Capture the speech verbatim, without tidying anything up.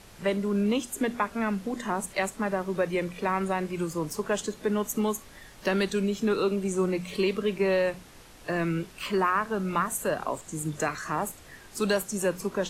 wenn du nichts mit Backen am Hut hast, erstmal darüber dir im Klaren sein, wie du so einen Zuckerstift benutzen musst, damit du nicht nur irgendwie so eine klebrige, ähm, klare Masse auf diesem Dach hast, sodass dieser Zuckerstift